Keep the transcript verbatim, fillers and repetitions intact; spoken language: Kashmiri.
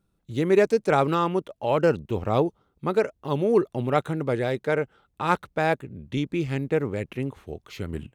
ییٚمہِ رٮ۪تہٕ ترٛاونہٕ آمُت آرڈر دۄہراو مگر اموٗل امرا کھنٛڈ بجایہ کر اکھ پیک ڈی پی ہینٛٹر ویٹرِنگ فورٕک شٲمِل۔